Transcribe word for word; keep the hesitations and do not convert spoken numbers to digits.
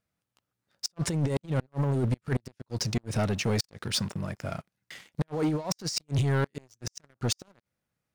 Something that, you know, normally would be pretty difficult to do without a joystick or something like that. Now, what you also see in here is the center percentage.